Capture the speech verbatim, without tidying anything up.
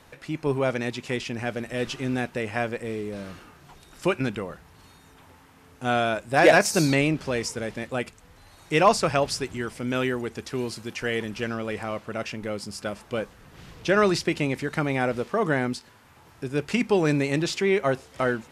People who have an education have an edge in that they have a uh, foot in the door. Uh, that yes. That's the main place that I think, like, it also helps that you're familiar with the tools of the trade and generally how a production goes and stuff. But generally speaking, if you're coming out of the programs, the people in the industry are are